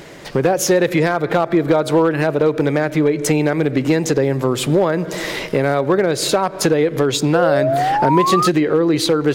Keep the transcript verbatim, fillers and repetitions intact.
With that said, if you have a copy of God's Word and have it open to Matthew eighteen, I'm going to begin today in verse one. And uh, we're going to stop today at verse nine. I mentioned to the early service